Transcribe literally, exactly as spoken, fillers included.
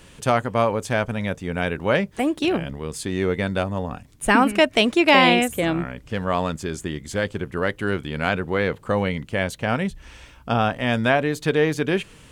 talk about what's happening at the United Way. Thank you. And we'll see you again down the line. Sounds good. Thank you, guys. Thanks, Kim. All right. Kim Rollins is the Executive Director of the United Way of Crow Wing and Cass Counties. Uh, and that is today's edition.